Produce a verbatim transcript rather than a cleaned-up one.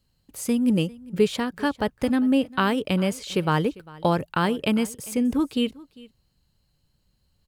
सिंह ने विशाखापत्तनम में I N S Shivalik और I N S Sindhu Kirti